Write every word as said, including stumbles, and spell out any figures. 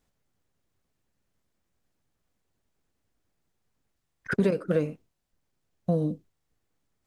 그래, 그래. 어.